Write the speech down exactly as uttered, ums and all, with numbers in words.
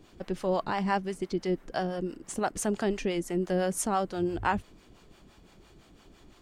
before. I have visited um, some, some countries in the southern Africa.